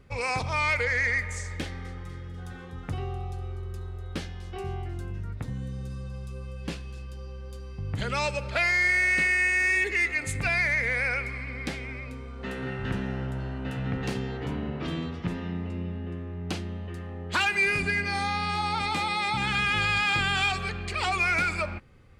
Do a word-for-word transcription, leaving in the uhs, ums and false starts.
Heartaches. And all the pain he can stand. I'm using all the colors of